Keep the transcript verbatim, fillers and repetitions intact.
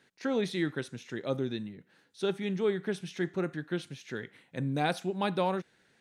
truly see your Christmas tree other than you. So if you enjoy your Christmas tree, put up your Christmas tree. And that's what my daughter